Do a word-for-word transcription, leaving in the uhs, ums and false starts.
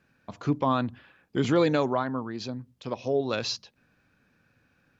coupon. There's really no rhyme or reason to the whole list.